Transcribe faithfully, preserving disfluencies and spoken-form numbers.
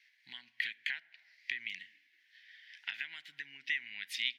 M-am căcat pe mine. Aveam atât de multe emoții